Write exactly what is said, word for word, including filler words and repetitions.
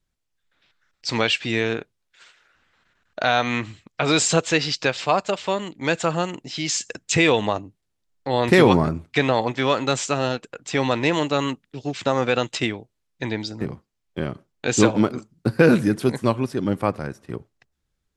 Zum Beispiel, ähm, also es ist tatsächlich der Vater von Metehan, hieß Theoman. Und wir wollten, Theoman. genau, und wir wollten das dann halt Theoman nehmen und dann Rufname wäre dann Theo in dem Sinne. Theo. Ja. Ist ja So, auch. mein, jetzt wird es noch lustiger. Mein Vater heißt Theo.